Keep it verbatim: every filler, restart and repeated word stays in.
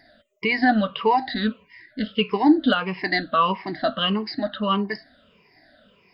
Dieser Motortyp ist die Grundlage für den Bau von Verbrennungsmotoren bis